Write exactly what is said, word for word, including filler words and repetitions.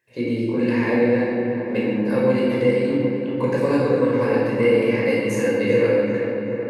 ابتدي كل حاجة من أول ابتدائي. كنت أخدها كل مرحلة ابتدائي إعدادي ثانوي، إيه رأيك؟